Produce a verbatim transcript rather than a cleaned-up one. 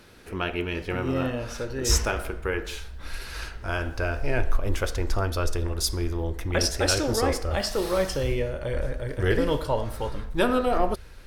From Maggie Mead, do you remember yes, that? Yes, I do. Stamford Bridge. And uh, yeah, quite interesting times. I was doing a lot of Smoothwall community I, I open source stuff. I still write a, uh, a, a, a really? kernel column for them. No, no, no. I was